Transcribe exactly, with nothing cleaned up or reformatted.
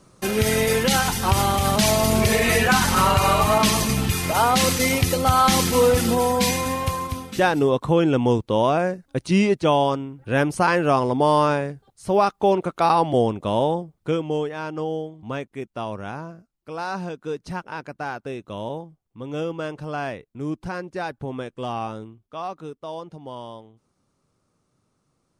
Ngera ao, ngera ao, tao đi cloud vui mô. Cha nụ khôi là một tuổi, ở chi tròn, rèm sai ròng là môi, xóa con ca cao mồn cổ, cơ môi ano, mai kê tàu ra, cá hơi cơ chắc akata tê cổ, mà ngơ mang khai, nụ than chạy phô mẹ lòn, có cứ tôn thầm mong.